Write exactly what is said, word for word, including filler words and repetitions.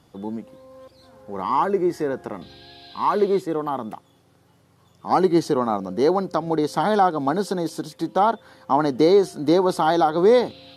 பூமிக்கு. ஒரு ஆளுகை செய்கிற திறன், ஆளுகை செய்கிறவனாக இருந்தான், ஆளுகை செய்கிறவனாக இருந்தான். தேவன் தம்முடைய சாயலாக மனுஷனை சிருஷ்டித்தார், அவனை தே தேவ சாயலாகவே